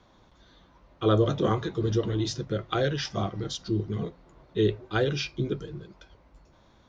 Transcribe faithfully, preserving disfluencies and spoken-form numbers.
Ha lavorato anche come giornalista per Irish Farmers Journal e Irish Independent.